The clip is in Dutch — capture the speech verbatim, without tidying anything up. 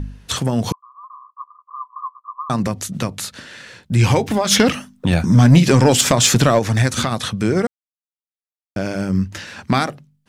gewoon aan dat, dat die hoop was er, ja. maar niet een rotsvast vertrouwen van het gaat gebeuren. Um, maar